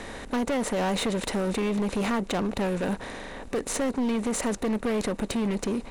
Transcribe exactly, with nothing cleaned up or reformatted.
I dare say I should have told you even if he had jumped over, but certainly this has been a great opportunity,